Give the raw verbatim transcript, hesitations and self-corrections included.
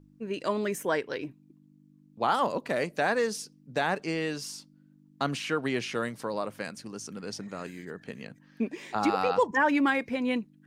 The only slightly. Wow. Okay. That is, that is, I'm sure, reassuring for a lot of fans who listen to this and value your opinion. Do uh, people value my opinion?